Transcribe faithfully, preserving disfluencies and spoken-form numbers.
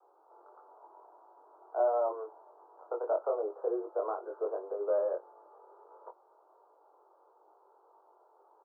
Um, so they got so many tubes, I might just go ahead and do that.